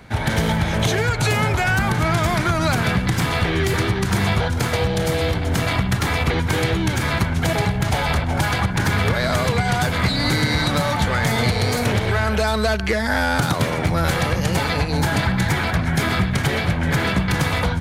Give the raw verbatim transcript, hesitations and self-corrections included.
That girl.